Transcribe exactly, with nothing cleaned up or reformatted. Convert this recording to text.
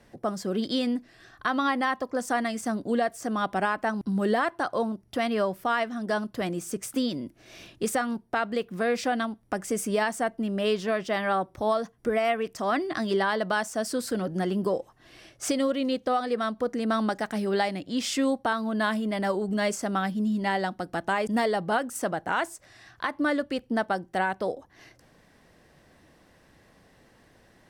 upang suriin ang mga natuklasan ng isang ulat sa mga paratang mula taong twenty oh five hanggang twenty sixteen. Isang public version ng pagsisiyasat ni Major General Paul Brereton ang ilalabas sa susunod na linggo. Sinuri nito ang limampu't limang magkakahiwalay na issue, pangunahin na nauugnay sa mga hinihinalang pagpatay na labag sa batas at malupit na pagtrato.